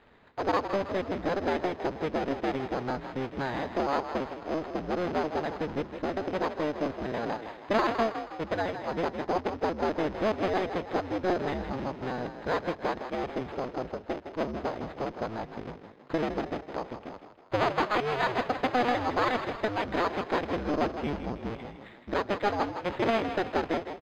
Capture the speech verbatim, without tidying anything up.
अगर आप सोच रहे कि घर बैठे कंप्यूटर रिपेयरिंग करना सीखना है तो आपको सर्टिफिकेट आपको ये कोर्स मिलने वाला है। फिर आपको इतना अभी अपने टॉपिक पर बढ़ते जो कि है कि कंप्यूटर में हम अपना ग्राफिक कार्ड कैसे इंस्टॉल कर सकते हैं, कौन सा इंस्टॉल करना चाहिए, फिर बढ़ते टॉपिक। तो आइएगा सबसे पहले हमारे सिस्टम में ग्राफिक कार्ड की जरूरत क्यों होती है। ग्राफिक कार्ड हम इसलिए इंस्टॉल करते हैं